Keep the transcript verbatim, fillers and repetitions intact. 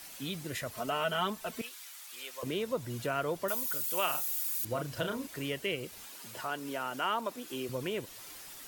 ईदृशफलानाम् अपि एवमेव बीजारोपणं कृत्वा वर्धनं क्रियते, धान्यानामपि एवमेव।